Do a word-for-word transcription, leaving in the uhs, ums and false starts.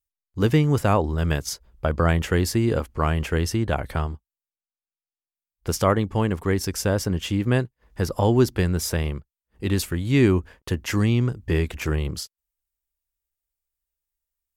Living Without Limits by Brian Tracy of brian tracy dot com. The starting point of great success and achievement has always been the same. It is for you to dream big dreams.